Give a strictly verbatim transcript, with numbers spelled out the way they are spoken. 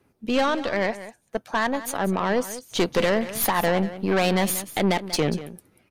Beyond Earth, the planets are Mars, Jupiter, Saturn, Uranus, and Neptune.